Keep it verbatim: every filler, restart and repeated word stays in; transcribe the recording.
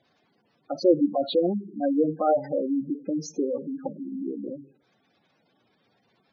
After departure, my grandpa had a different state of inconvenience.